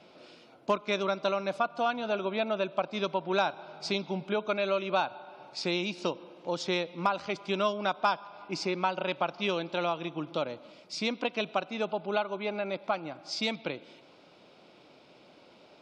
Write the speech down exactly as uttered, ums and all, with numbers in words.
Porque durante los nefastos años del Gobierno del Partido Popular se incumplió con el olivar, se hizo o se malgestionó una P A C y se mal repartió entre los agricultores. Siempre que el Partido Popular gobierna en España, siempre